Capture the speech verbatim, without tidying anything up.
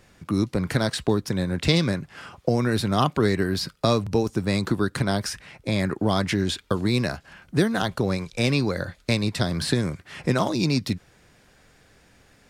Group and Canucks Sports and Entertainment, owners and operators of both the Vancouver Canucks and Rogers Arena. They're not going anywhere anytime soon. And all you need to